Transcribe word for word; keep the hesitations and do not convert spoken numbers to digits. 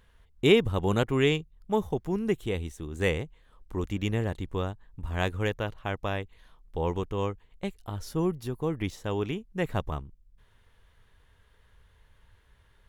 এই ভাবনাটোৰেই মই সপোন দেখি আহিছোঁ যে প্ৰতিদিনে ৰাতিপুৱা ভাড়াঘৰ এটাত সাৰ পাই পৰ্বতৰ এক আশ্চৰ্যকৰ দৃশ্যাৱলী দেখা পাম।